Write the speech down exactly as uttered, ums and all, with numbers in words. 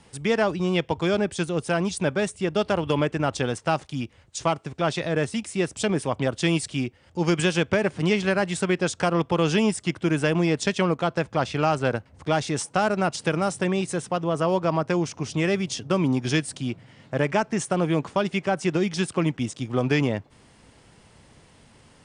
Zbierał i nieniepokojony przez oceaniczne bestie dotarł do mety na czele stawki. Czwarty w klasie R S X jest Przemysław Miarczyński. U wybrzeży Perf nieźle radzi sobie też Karol Porożyński, który zajmuje trzecią lokatę w klasie laser. W klasie Star na czternaste miejsce spadła załoga Mateusz Kusznierewicz, Dominik Życki. Regaty stanowią kwalifikacje do Igrzysk Olimpijskich w Londynie.